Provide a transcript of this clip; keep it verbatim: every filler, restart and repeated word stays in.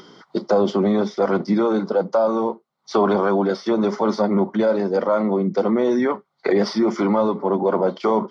Estados Unidos se retiró del Tratado sobre Regulación de Fuerzas Nucleares de Rango Intermedio, que había sido firmado por Gorbachov